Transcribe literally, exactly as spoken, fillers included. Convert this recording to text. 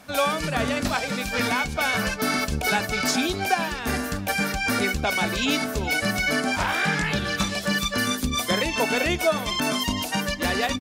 El hombre allá en Guajinicuilapa, la tichinda, el tamalito. ¡Ay! ¡Qué rico, qué rico!